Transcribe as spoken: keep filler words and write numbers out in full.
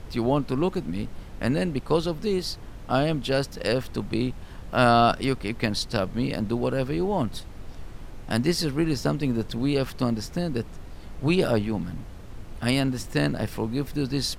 you want to look at me, and then because of this, I am just have to be, uh, you, you can stop me and do whatever you want. And this is really something that we have to understand, that we are human. I understand, I forgive to this